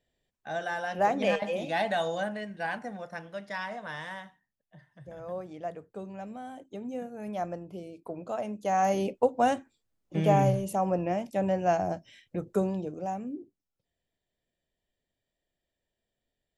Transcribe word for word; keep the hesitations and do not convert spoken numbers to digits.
ờ là là kiểu Ráng như hai chị đẻ. gái đầu á, nên rán thêm một thằng con trai á mà. Trời ơi, vậy là được cưng lắm á. Giống như nhà mình thì cũng có em trai út á, em trai Ừ. sau mình á, cho nên là được cưng dữ lắm.